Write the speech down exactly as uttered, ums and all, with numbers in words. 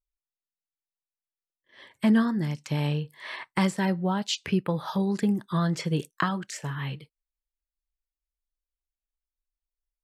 And on that day, as I watched people holding on to the outside,